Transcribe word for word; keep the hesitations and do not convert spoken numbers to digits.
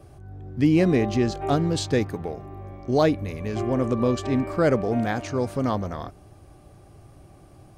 The image is unmistakable. Lightning is one of the most incredible natural phenomena.